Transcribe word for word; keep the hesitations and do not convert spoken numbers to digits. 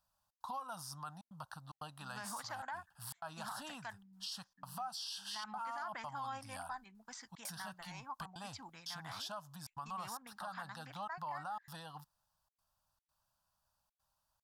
כל הזמנים בכדורגל הישראלי, והיחיד שכבש שער במונדיאל. הוא שיחק עם פלה, שנחשב בזמנו לשחקן הגדול בעולם,